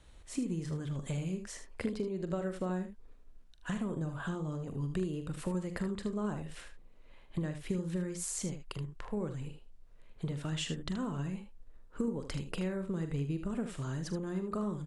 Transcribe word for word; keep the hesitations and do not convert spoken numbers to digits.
See these little eggs, continued the butterfly. I don't know how long it will be before they come to life, and I feel very sick and poorly, and if I should die, who will take care of my baby butterflies when I am gone?